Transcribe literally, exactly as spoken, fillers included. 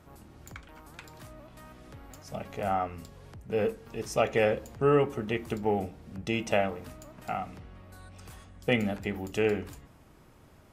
It's like um, the it's like a real predictable detailing um, thing that people do.